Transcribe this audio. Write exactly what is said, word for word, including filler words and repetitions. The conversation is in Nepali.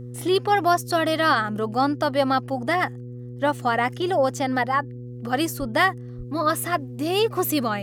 स्लिपर बस चढेर हाम्रो गन्तव्यमा पुग्दा र फराकिलो ओछ्यानमा रातभरि सुत्दा म असाध्यै खुसी भएँ।